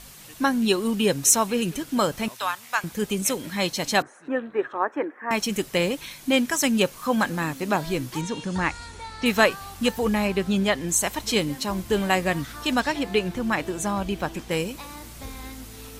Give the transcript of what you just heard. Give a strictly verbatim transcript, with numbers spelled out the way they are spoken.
mang nhiều ưu điểm so với hình thức mở thanh toán bằng thư tín dụng hay trả chậm, nhưng vì khó triển khai trên thực tế nên các doanh nghiệp không mặn mà với bảo hiểm tín dụng thương mại. Tuy vậy, nghiệp vụ này được nhìn nhận sẽ phát triển trong tương lai gần khi mà các hiệp định thương mại tự do đi vào thực tế.